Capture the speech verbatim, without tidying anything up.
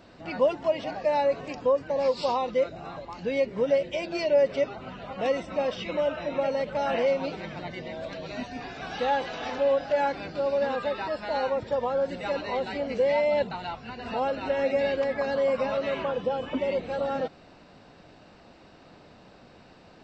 একটি গোল পরিশোধ করে আরেকটি গোল তারা উপহার দেয়। দুই এক গোলে এগিয়ে রয়েছে ব্যারিস্টার সুমন ফুটবল একাডেমি। শেষ মুহূর্তে আক্রমণে আসার চেষ্টা অবশ্য ভালো দিচ্ছেন অসীম দেব। বল পেয়ে গেলেন এখানে এগারো নম্বর জার্সির খেলোয়াড়